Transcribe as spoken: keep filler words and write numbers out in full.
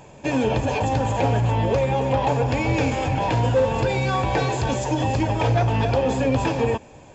Disasters coming way up on the knee. The three on back to school, keep on up. I don't sing